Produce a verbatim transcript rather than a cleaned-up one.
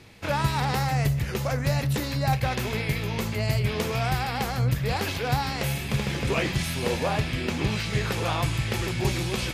Поверьте, я, как вы, умею обижать. Твои слова не нужны вам. Мы будем лучше.